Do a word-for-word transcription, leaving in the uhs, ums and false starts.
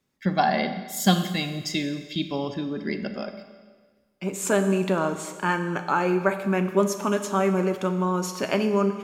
provide something to people who would read the book. It certainly does. And I recommend Once Upon a Time I Lived on Mars to anyone